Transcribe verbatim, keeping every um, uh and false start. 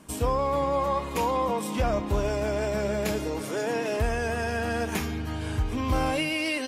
Ojos ya puedo ver.